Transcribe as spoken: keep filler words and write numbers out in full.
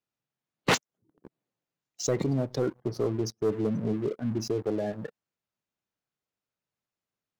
Second method to solve this problem is undecipher land.